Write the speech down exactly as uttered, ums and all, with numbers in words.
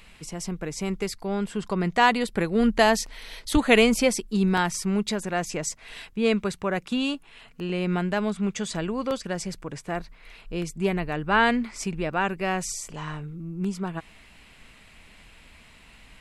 que se hacen presentes con sus comentarios, preguntas, sugerencias y más. Muchas gracias. Bien, pues por aquí le mandamos muchos saludos. Gracias por estar. Es Diana Galván, Silvia Vargas, la misma